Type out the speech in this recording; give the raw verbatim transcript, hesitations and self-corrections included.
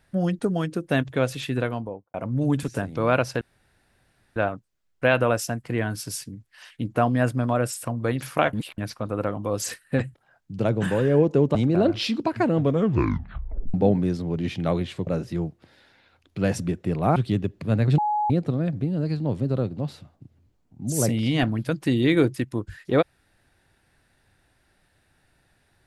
Muito, muito tempo que eu assisti Dragon Ball, cara. Muito tempo. Eu Sim. era, sei lá, pré-adolescente, criança, assim. Então, minhas memórias são bem fraquinhas quanto a Dragon Ball Z. Dragon Ball é outro, é outro anime, ele é Cara. antigo pra caramba, né, velho? Dragon Ball mesmo, o original, que a gente foi pro Brasil, pelo S B T lá, porque depois, na década de noventa, né? Bem na década de noventa, era, nossa, moleque. Sim, é muito antigo. Tipo, eu